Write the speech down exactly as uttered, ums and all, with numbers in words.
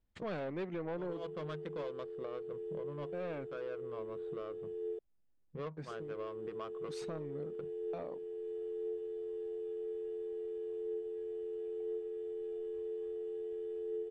Ama yani ne bileyim Onun onu otomatik olması lazım. Onun otomatik evet, ayarının olması lazım. Yok mu kesin acaba onun bir makrosu? sanmıyorum. Ya,